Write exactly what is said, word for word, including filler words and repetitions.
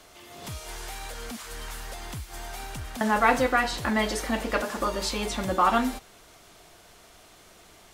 And my bronzer brush, I'm going to just kind of pick up a couple of the shades from the bottom.